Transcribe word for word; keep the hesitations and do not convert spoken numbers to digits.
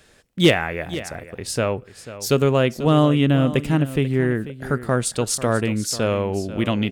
Yeah, yeah, yeah exactly. Yeah. So, so, so they're like, so well, like, you know, well, they kind of figure, figure her car's still her starting, car's still starting, so we don't need